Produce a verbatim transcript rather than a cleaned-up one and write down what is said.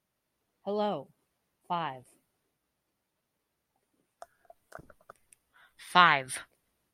Hello. Five. Five.